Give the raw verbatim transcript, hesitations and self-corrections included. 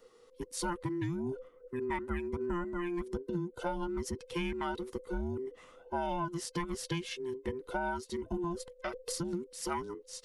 It's our canoe, remembering the murmuring of the blue column as it came out of the cone. Ah, this devastation had been caused in almost absolute silence.